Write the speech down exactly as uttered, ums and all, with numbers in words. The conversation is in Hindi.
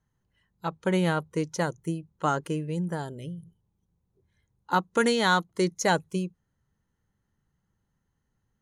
अपने आप ते झाती पा के वेंदा नहीं, अपने आप ते झाती